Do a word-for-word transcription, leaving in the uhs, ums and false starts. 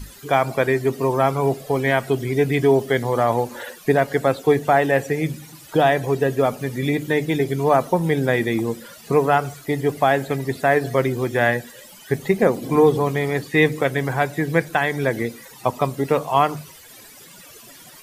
काम करे, जो प्रोग्राम है वो खोलें आप तो धीरे धीरे ओपन हो रहा हो, फिर आपके पास कोई फाइल ऐसे ही गायब हो जाए जो आपने डिलीट नहीं की लेकिन वो आपको मिल नहीं रही हो, प्रोग्राम्स की जो फाइल्स उनकी साइज़ बड़ी हो जाए, फिर ठीक है क्लोज होने में, सेव करने में, हर चीज़ में टाइम लगे और कंप्यूटर ऑन